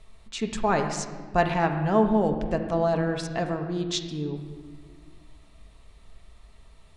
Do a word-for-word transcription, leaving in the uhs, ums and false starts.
to twice, but have no hope that the letters ever reached you.